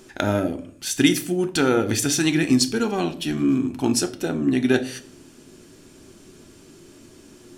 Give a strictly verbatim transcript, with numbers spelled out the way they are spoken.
Uh, street food, uh, vy jste se někde inspiroval tím konceptem? Někde?